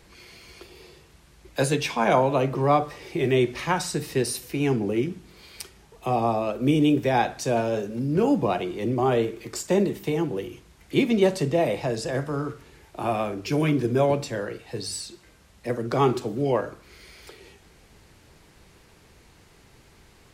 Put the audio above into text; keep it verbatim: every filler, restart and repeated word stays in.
As a child, I grew up in a pacifist family, uh, meaning that uh, nobody in my extended family, even yet today, has ever uh, joined the military, has ever gone to war.